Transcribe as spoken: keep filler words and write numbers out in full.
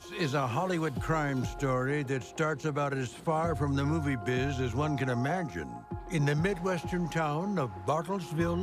Is a Hollywood crime story that starts about as far from the movie biz as one can imagine. In the Midwestern town of Bartlesville,